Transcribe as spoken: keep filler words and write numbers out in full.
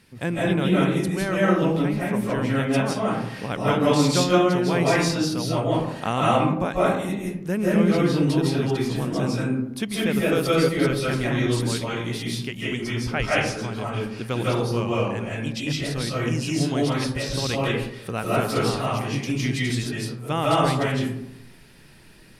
And, and you know, you know it's, it's where, where it all came, came from during, during that time, like, like Rolling Stones, Oasis, and so on. Um, um, but, but it, it then, then goes into all these different ones. And, and to be fair, the first few episodes can be a little slow to get you into the pace as it kind of develops the world. And, and each episode is almost episodic for that first half. You're introduced to this vast range of